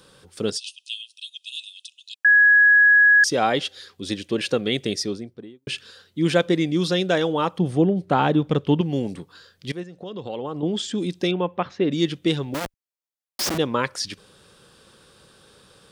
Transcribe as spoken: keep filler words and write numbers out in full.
O Francisco tem o emprego dele em outro lugar. Sociais, os editores também têm seus empregos, e o Japeri News ainda é um ato voluntário para todo mundo. De vez em quando rola um anúncio e tem uma parceria de permuta com o Cinemax de